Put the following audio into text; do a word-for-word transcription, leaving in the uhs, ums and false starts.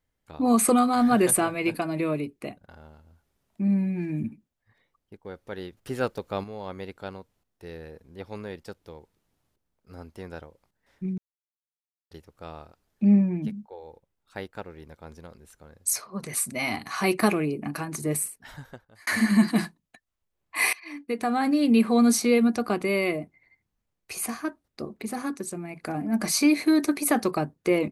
か。もうそのまんまです、アメリカの料理って。あー、うん。結構やっぱりピザとかもアメリカのって日本のよりちょっと、なんて言うんだろうん。う、とかう結ん。構ハイカロリーな感じなんですかね。そうですね。ハイカロリーな感じです。で、たまに日本の シーエム とかで、ピザハット、ピザハットじゃないか。なんかシーフードピザとかって